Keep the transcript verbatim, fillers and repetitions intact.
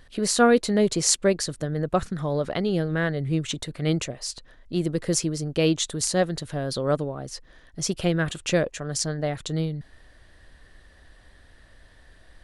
He was sorry to notice sprigs of them in the buttonhole of any young man in whom she took an interest, either because he was engaged to a servant of hers or otherwise, as he came out of church on a Sunday afternoon.